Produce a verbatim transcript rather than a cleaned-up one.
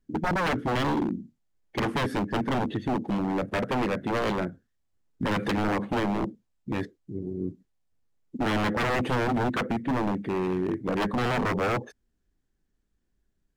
Bueno, al final creo que se centra muchísimo como en la parte negativa de la, de la tecnología, ¿no? Es, um, me acuerdo mucho de un capítulo en el que había como unos robots